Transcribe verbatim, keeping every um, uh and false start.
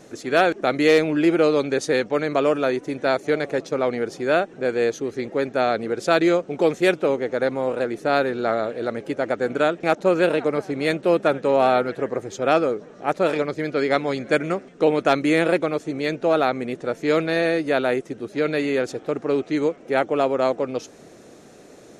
También un libro donde se pone en valor las distintas acciones que ha hecho la universidad desde su cincuenta aniversario, un concierto que queremos realizar en la, en la Mezquita Catedral, actos de reconocimiento tanto a nuestro profesorado, actos de reconocimiento digamos interno, como también reconocimiento a las administraciones y a las instituciones y al sector productivo que ha colaborado con nosotros.